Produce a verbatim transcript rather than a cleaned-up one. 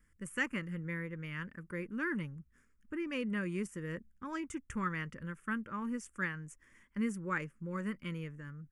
The second had married a man of great learning, but he made no use of it, only to torment and affront all his friends, and his wife more than any of them.